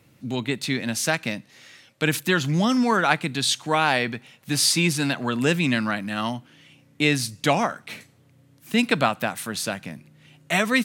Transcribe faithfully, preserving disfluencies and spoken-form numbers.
we'll get to in a second. But if there's one word I could describe this season that we're living in right now, is dark. Think about that for a second. Everything